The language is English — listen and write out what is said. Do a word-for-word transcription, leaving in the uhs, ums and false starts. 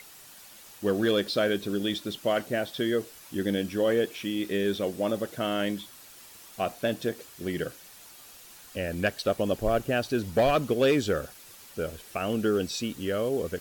We're really excited to release this podcast to you. You're going to enjoy it. She is a one-of-a-kind, authentic leader. And next up on the podcast is Bob Glazer, the founder and C E O of